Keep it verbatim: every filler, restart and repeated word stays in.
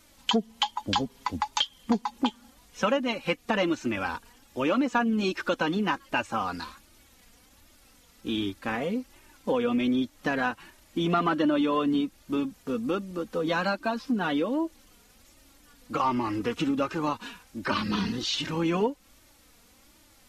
それでへったれ娘はお嫁さんに行くことになったそうな。いいかい、お嫁に行ったら今までのようにブッブブッブとやらかすなよ。我慢できるだけは我慢しろよ。